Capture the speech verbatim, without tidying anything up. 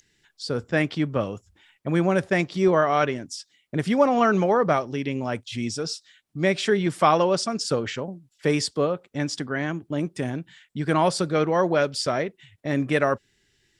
So thank you both. And we want to thank you, our audience. And if you want to learn more about leading like Jesus, make sure you follow us on social, Facebook, Instagram, LinkedIn. You can also go to our website and get our